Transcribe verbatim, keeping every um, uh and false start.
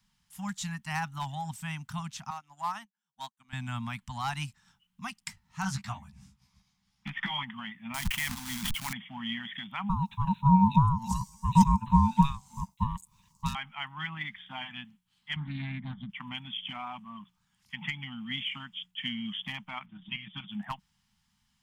Fortunate to have the Hall of Fame coach on the line. Welcome in, uh, Mike Bellotti. Mike, how's it going? It's going great, and I can't believe it's twenty-four years because I'm I'm really excited. M D A does a tremendous job of continuing research to stamp out diseases and help